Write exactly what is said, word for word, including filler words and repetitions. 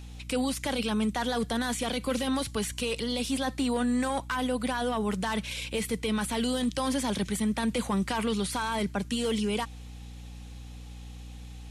que busca reglamentar la eutanasia. Recordemos pues que el legislativo no ha logrado abordar este tema. Saludo entonces al representante Juan Carlos Lozada del Partido Liberal.